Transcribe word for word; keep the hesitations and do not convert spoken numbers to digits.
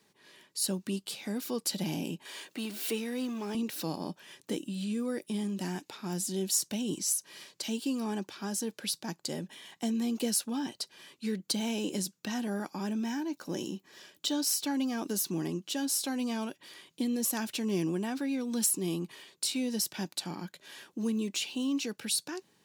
So be careful today. Be very mindful that you are in that positive space, taking on a positive perspective. And then guess what? Your day is better automatically. Just starting out this morning, just starting out in this afternoon, whenever you're listening to this pep talk, when you change your perspective,